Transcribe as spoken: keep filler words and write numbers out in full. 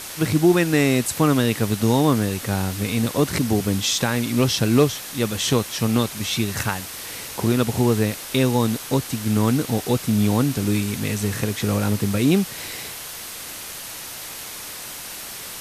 וחיבור בין צפון אמריקה ודרום אמריקה, והנה עוד חיבור בין שתיים, אם לא שלוש יבשות שונות בשיר אחד. קוראים לבחור הזה אירון אוטיגנון, או אוטיניון, תלוי מאיזה חלק של העולם אתם באים.